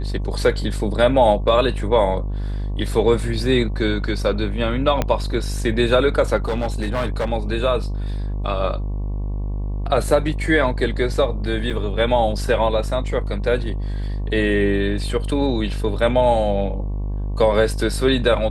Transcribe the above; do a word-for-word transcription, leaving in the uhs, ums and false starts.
C'est pour ça qu'il faut vraiment en parler, tu vois? En il faut refuser que que ça devient une norme parce que c'est déjà le cas. Ça commence les gens, ils commencent déjà à s à à s'habituer en quelque sorte de vivre vraiment en serrant la ceinture comme tu as dit et surtout il faut vraiment qu'on reste solidaires en